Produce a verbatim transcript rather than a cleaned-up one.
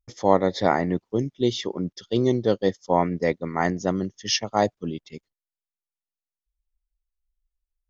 forderte eine gründliche und dringende Reform der Gemeinsamen Fischereipolitik.